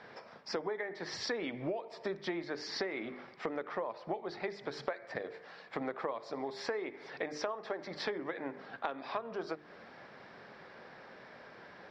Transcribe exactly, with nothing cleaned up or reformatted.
So we're going to see, what did Jesus see from the cross? What was his perspective from the cross? And we'll see in Psalm twenty-two, written um, hundreds of